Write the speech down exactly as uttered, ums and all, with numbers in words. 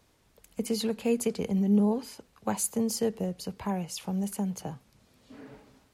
It is located in the north-western suburbs of Paris from the centre.